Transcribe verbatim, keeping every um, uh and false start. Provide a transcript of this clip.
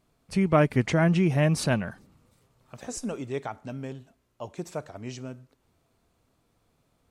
by Katranji Hand Center. عم تحس إنه إيديك عم تنمل أو كتفك عم يجمد؟